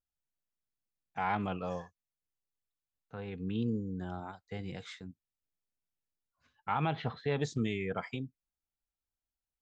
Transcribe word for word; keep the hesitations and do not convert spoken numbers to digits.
عمل اه. طيب مين آه، تاني اكشن؟ عمل شخصية باسم رحيم.